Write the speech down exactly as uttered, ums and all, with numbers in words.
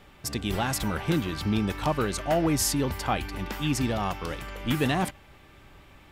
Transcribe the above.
Plastic elastomer hinges mean the cover is always sealed tight and easy to operate, even after